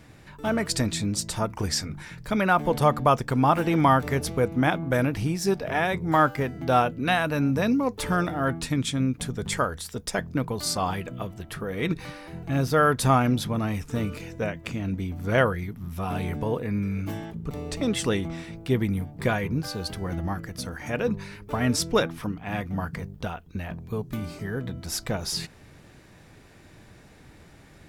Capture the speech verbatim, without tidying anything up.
I'm Extension's Todd Gleason. Coming up, we'll talk about the commodity markets with Matt Bennett. He's at ag market dot net, and then we'll turn our attention to the charts, the technical side of the trade, as there are times when I think that can be very valuable in potentially giving you guidance as to where the markets are headed. Brian Splitt from ag market dot net will be here to discuss.